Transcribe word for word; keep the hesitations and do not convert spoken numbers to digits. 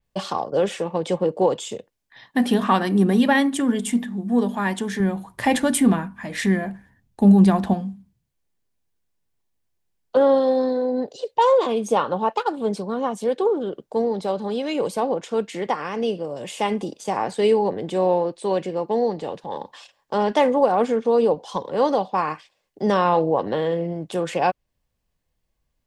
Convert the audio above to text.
好的时候就会过去。那挺好的。你们一般就是去徒步的话，就是开车去吗？还是公共交通？嗯，一般来讲的话，大部分情况下其实都是公共交通，因为有小火车直达那个山底下，所以我们就坐这个公共交通。呃，但如果要是说有朋友的话，那我们就是要